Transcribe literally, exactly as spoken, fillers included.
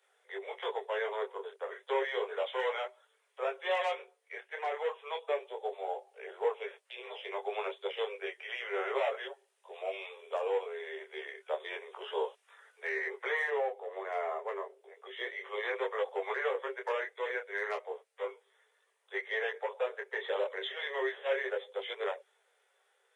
que muchos compañeros nuestros del territorio, de la zona, planteaban el tema del golf no tanto como el golf destino, sino como una situación de equilibrio del barrio, como un dador de, de también incluso de empleo, como una, bueno, incluyendo que los comuneros del Frente para la Victoria tenían una posición de que era importante, pese a la presión inmobiliaria y la situación de la